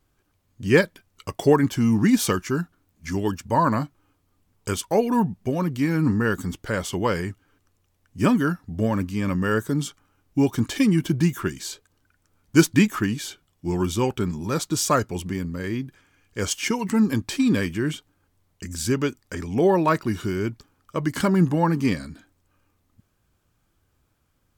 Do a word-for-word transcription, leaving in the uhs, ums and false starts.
Yet, according to researcher George Barna, as older born-again Americans pass away, younger born-again Americans will continue to decrease. This decrease will result in less disciples being made, as children and teenagers exhibit a lower likelihood of becoming born again.